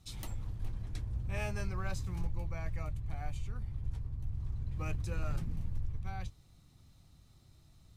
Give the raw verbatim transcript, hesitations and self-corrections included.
And then the rest of them will go back out to pasture. But uh, the pasture